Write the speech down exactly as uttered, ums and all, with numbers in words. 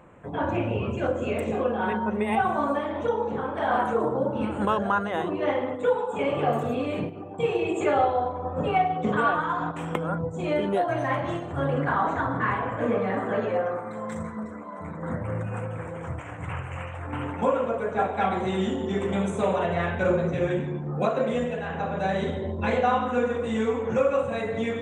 到这里就结束了，让我们衷诚的祝福彼此，祝愿钟情友谊地久天长。请各位来宾和领导上台和演员合影。mỗi lần được chọn cam thị việc nhung sâu là nhà từ bên dưới, quá tự nhiên là nặng tập ở đây, ai đó lôi tiêu lôi có thể nhiều